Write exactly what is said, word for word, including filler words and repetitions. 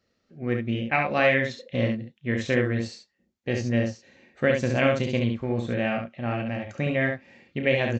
would be outliers in your service business. For instance, I don't take any pools without an automatic cleaner. You may have the